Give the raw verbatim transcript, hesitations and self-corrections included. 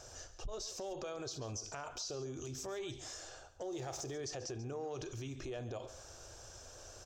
plus four bonus months absolutely free. All you have to do is head to nordvpn dot com